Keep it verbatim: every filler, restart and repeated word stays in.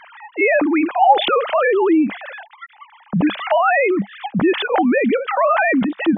And we also finally define this Omega Prime. This is